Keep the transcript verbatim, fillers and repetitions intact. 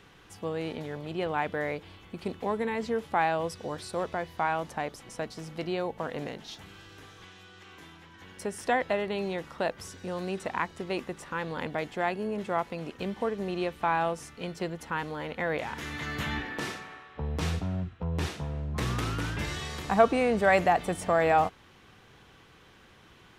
In your media library, you can organize your files or sort by file types such as video or image. To start editing your clips, you'll need to activate the timeline by dragging and dropping the imported media files into the timeline area. I hope you enjoyed that tutorial.